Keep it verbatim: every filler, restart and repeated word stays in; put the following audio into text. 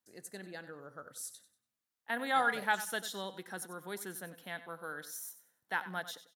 it's going to be under-rehearsed. And we already have such little, because we're voices and can't rehearse that much